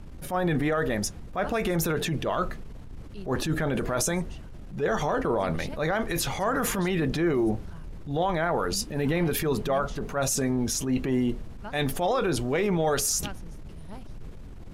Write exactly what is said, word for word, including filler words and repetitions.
I find in V R games, if I play games that are too dark or too kind of depressing, they're harder on me. Like, I'm, it's harder for me to do long hours in a game that feels dark, depressing, sleepy, and Fallout is way more